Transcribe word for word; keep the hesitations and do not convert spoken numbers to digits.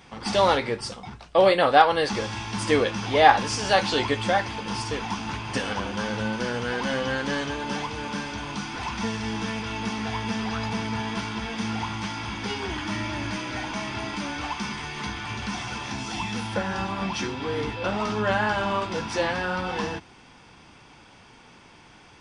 Still not a good song. Oh wait, no, that one is good. Let's do it. Yeah, this is actually a good track for this too. You found your way around the town.